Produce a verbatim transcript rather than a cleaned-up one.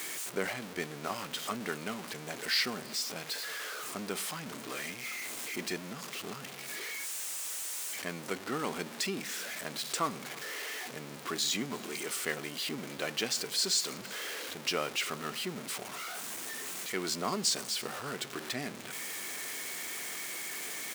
There had been an odd undernote in that assurance that, undefinably, he did not like. And the girl had teeth and tongue, and presumably a fairly human digestive system, to judge from her human form. It was nonsense for her to pretend.